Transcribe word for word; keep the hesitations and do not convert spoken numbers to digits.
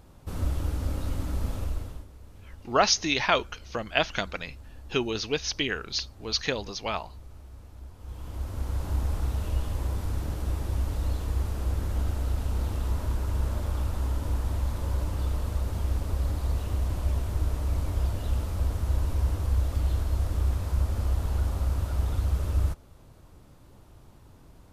Rusty Houck from F Company, who was with Spears, was killed as well.